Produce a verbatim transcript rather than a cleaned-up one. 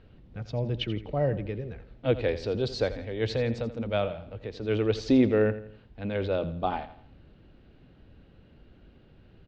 That's all that you're required to get in there. Okay, so just a second here. You're saying something about a, okay, so there's a receiver and there's a byte.